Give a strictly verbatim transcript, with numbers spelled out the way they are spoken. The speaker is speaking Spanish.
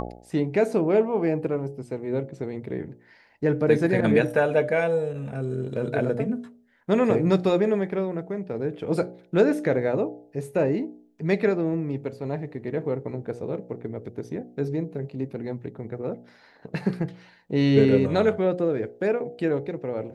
Si en caso vuelvo, voy a entrar a este servidor que se ve increíble. Y al ¿Te, parecer ya te me había... cambiaste al de acá al, al, al- ¿De al Latam? latino? No, no, no, Sí. no, todavía no me he creado una cuenta, de hecho. O sea, lo he descargado, está ahí. Me he creado un, mi personaje que quería jugar con un cazador porque me apetecía. Es bien tranquilito el gameplay con cazador. Pero Y no lo he no. jugado todavía, pero quiero, quiero probarlo.